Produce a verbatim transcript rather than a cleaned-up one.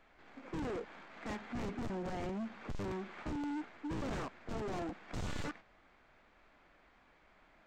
故在判定为甲冲六动发。